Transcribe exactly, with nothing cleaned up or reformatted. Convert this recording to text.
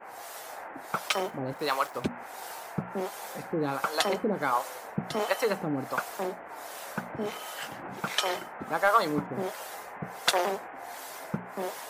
Este ya muerto. Este ya la, la, este la ha cagado. Este ya está muerto. La ha cagado y mucho.